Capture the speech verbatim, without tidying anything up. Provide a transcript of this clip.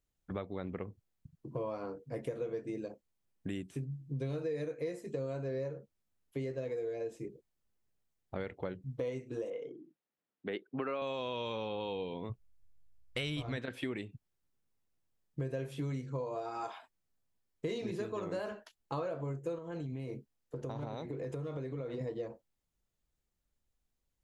Bakugan, bro. Joder, hay que repetirla. Lit. Si tengo ganas de ver eso y tengo ganas de ver, fíjate la que te voy a decir. A ver, ¿cuál? Beyblade. Be bro. Ey, ah. Metal Fury. Metal Fury, joder. Ey, me hizo acordar. Ahora, por esto no es anime. Esto es una película, esto es una película vieja ya.